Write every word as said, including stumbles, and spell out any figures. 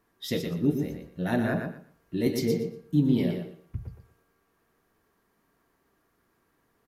Se produce lana, leche y miel.